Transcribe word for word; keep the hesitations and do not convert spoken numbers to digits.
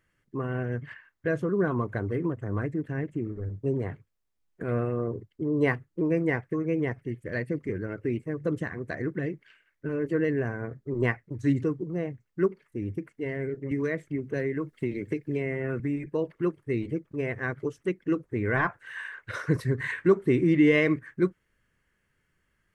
Mà đa số lúc nào mà cảm thấy mà thoải mái thư thái thì nghe nhạc. Ờ, nhạc nghe nhạc tôi nghe nhạc thì sẽ lại theo kiểu là tùy theo tâm trạng tại lúc đấy. Ờ, cho nên là nhạc gì tôi cũng nghe, lúc thì thích nghe u ét u ca, lúc thì thích nghe V-pop, lúc thì thích nghe acoustic, lúc thì rap lúc thì i đi em, lúc